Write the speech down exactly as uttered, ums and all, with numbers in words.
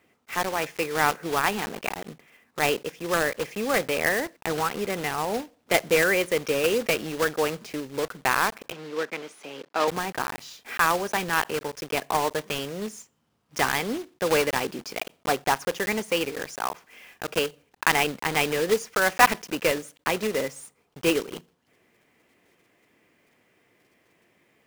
how do I figure out who I am again, right? If you are, if you are there, I want you to know that there is a day that you are going to look back and you are going to say, oh my gosh, how was I not able to get all the things done the way that I do today? Like, that's what you're going to say to yourself, okay? And I, and I know this for a fact because I do this daily.